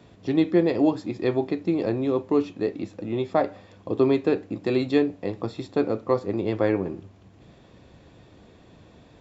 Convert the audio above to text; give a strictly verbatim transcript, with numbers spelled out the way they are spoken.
Juniper Networks is advocating a new approach that is unified, automated, intelligent, and consistent across any environment.